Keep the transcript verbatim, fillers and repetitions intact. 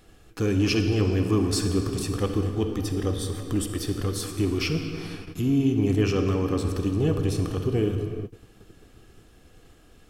Это ежедневный вывоз идет при температуре от пяти градусов, плюс пяти градусов и выше, и не реже одного раза в три дня при температуре